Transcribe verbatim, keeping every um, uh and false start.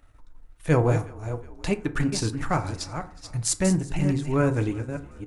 Farewell, I'll take the prince's prize and spend the pennies worthily.